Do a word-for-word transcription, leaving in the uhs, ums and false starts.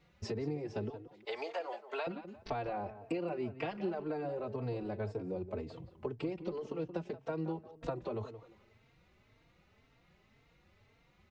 Seremi de Salud emitan un plan para erradicar la plaga de ratones en la cárcel de Valparaíso. Porque esto no solo está afectando tanto a los